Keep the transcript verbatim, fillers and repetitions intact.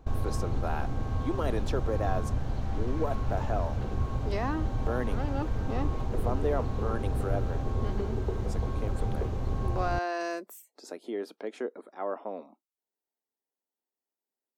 of that you might interpret as, what the hell? Yeah. Burning. I don't know. Yeah. If I'm there, I'm burning forever. Mm-hmm. It's like we came from there. What? Just like, here's a picture of our home.